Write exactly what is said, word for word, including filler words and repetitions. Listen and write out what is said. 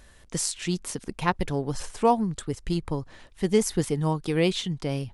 The streets of the capital were thronged with people, for this was Inauguration Day.